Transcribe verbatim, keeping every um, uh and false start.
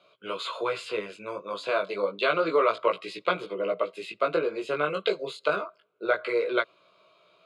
los jueces, no, o sea, digo, ya no digo las participantes, porque a la participante le dicen, ah, ¿no te gusta? La que, la